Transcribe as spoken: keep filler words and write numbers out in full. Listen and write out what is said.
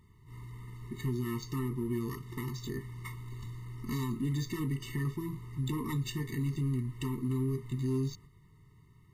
because I started the wheel a lot faster. Um, you just gotta be careful. Don't uncheck anything you don't know what it is.